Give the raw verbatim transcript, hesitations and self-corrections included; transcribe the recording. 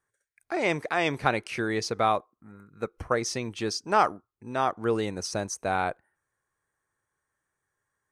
I am I am kind of curious about the pricing, just not not really in the sense that